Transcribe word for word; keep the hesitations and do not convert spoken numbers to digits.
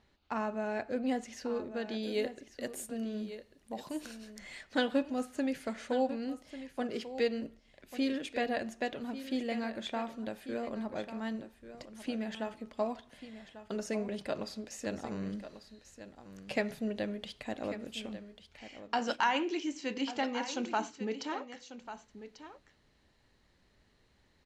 Aber irgendwie hat sich so Aber über die so letzten über die Wochen letzten mein Rhythmus ziemlich verschoben. Rhythmus ziemlich und ich bin viel ich später ins Bett und habe viel länger geschlafen dafür und habe allgemein viel mehr Schlaf gebraucht. Und deswegen bin ich gerade noch so ein bisschen am Kämpfen mit der Müdigkeit, aber wird schon. Also eigentlich ist für dich dann jetzt schon fast Mittag?